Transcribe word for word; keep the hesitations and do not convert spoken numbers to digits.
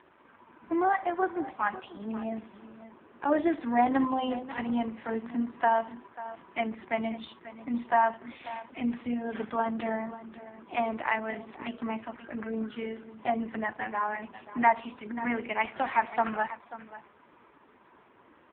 Not, it wasn't spontaneous. I was just randomly putting in fruits and stuff, and spinach and stuff, into the blender, and I was making myself a green juice and Vanessa and Valerie, and that tasted really good. I still have some left.